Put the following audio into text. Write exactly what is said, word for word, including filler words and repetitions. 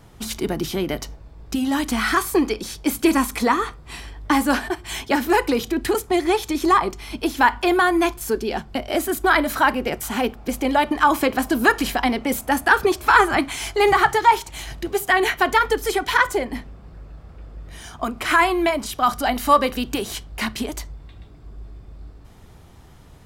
nicht über dich redet. Die Leute hassen dich. Ist dir das klar? Also, ja wirklich, du tust mir richtig leid. Ich war immer nett zu dir. Es ist nur eine Frage der Zeit, bis den Leuten auffällt, was du wirklich für eine bist. Das darf nicht wahr sein. Linda hatte recht. Du bist eine verdammte Psychopathin. Und kein Mensch braucht so ein Vorbild wie dich. Kapiert?